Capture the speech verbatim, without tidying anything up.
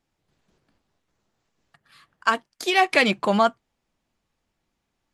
明らかに困っ